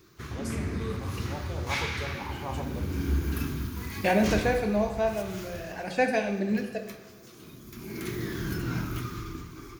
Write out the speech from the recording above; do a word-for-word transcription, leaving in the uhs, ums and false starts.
يعني انت شايف ان هو فعلا، انا شايف يعني من ان انت